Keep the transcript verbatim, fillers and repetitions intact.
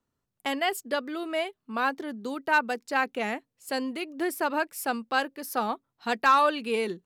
एनएसडब्लूमे मात्र दूटा बच्चाकेँ संदिग्धसभक सम्पर्कसँ हटाओल गेल।